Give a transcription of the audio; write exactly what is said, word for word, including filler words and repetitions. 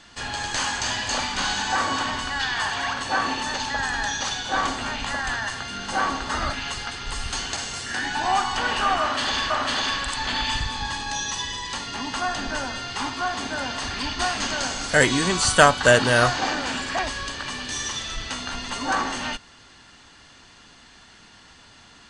Alright, you can stop that now.